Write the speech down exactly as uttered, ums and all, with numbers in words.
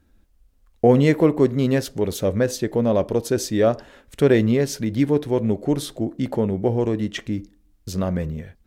O niekoľko dní neskôr sa v meste konala procesia, v ktorej niesli divotvornú kurskú ikonu Bohorodičky znamenie.